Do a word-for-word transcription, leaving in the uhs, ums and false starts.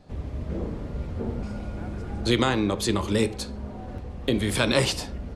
Sie meinen, ob sie noch lebt? Inwiefern echt?